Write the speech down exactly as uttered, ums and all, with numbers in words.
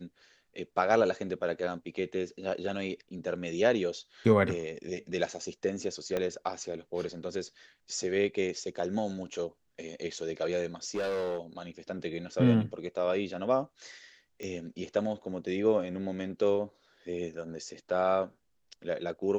eh, pagarle a la gente para que hagan piquetes, ya, ya no hay intermediarios Qué bueno. eh, de, de las asistencias sociales hacia los pobres. Entonces se ve que se calmó mucho eh, eso de que había demasiado manifestante que no sabía ni Mm, por qué estaba ahí, ya no va. Eh, y estamos, como te digo, en un momento eh, donde se está, la, la curva